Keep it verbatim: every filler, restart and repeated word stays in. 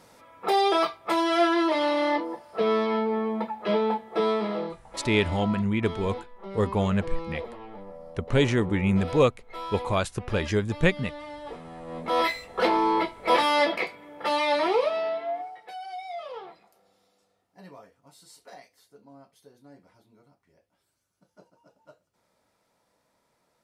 Stay at home and read a book, or go on a picnic. The pleasure of reading the book will cost the pleasure of the picnic. Anyway, I suspect that my upstairs neighbour hasn't got up yet.